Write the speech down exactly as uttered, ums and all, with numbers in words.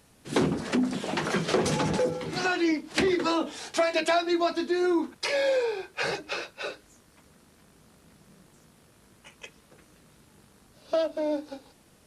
Bloody people trying to tell me what to do!